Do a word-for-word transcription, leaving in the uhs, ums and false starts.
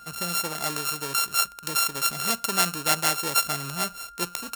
ممکنه شما آلرژی داشته باشن. حتی من دیدم بعضی از خانم‌ها به توت